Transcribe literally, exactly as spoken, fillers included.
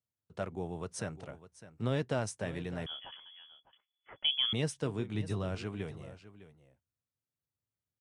торгового центра, но это оставили на место, выглядело оживленнее.